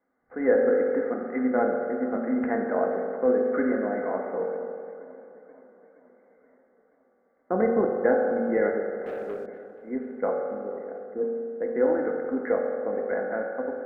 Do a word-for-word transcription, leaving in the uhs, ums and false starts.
So yeah, so if this one, if you don't, if you don't, if you can dodge it, because it's pretty annoying also. Some people just need here use drops in the air. Good. Like they only do good drops from the ground. I have a couple